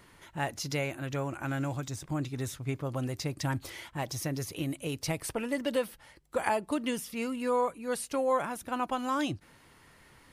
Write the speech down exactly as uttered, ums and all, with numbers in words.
uh, today, and I don't, and I know how disappointing it is for people when they take time uh, to send us in a text. But a little bit of uh, good news for you: your your store has gone up online.